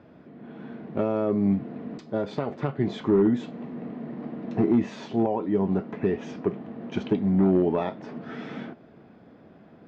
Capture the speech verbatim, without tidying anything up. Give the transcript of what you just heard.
um, uh, self-tapping screws. It is slightly on the piss, but just ignore that.